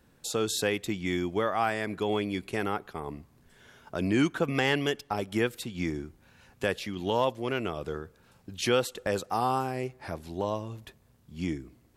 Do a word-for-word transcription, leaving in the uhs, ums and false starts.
So say to you, where I am going, you cannot come. A new commandment I give to you, that you love one another, just as I have loved you.